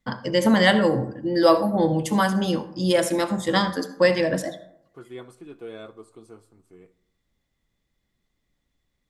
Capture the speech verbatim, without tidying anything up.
Ah, De esa manera lo, lo hago como mucho más mío y así me ha funcionado, entonces puede llegar a ser. Pues digamos que yo te voy a dar dos consejos en este